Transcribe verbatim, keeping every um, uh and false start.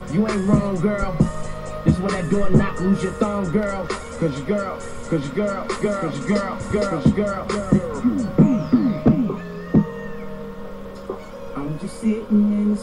You ain't wrong, girl. This when that door knock, lose your thumb, girl. Cause your girl, cause your girl, girl, cause your girl, girl, cause your girl, girl. I'm just sitting in the